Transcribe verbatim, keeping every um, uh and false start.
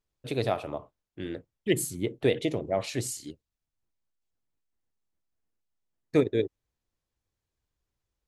这个叫什么？嗯，世袭，对，这种叫世袭。对对